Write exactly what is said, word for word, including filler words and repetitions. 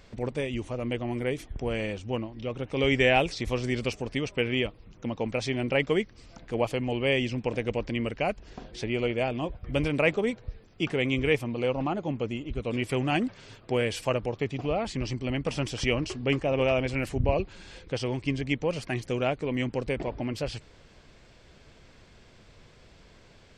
Porte i ho fa també com en Grave, pues, bueno, jo crec que l'ideal, si fos director esportiu, esperaria que me comprassin en Rajkovic, que ho ha fet molt bé i és un porter que pot tenir mercat, seria l'ideal, no? Vendre en Rajkovic i que vengui en Grave amb Leo Roman a competir i que torni a fer un any pues, fora porter titular, sinó simplement per sensacions. Veiem cada vegada més en el futbol que segons quins equips està instaurat que potser un porter pot començar a